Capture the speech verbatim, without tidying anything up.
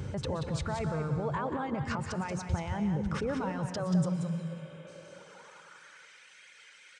or prescriber will outline a customized plan with clear milestones.